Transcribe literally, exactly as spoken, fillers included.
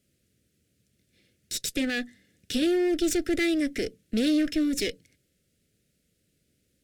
聞き手は、慶應義塾大学名誉教授、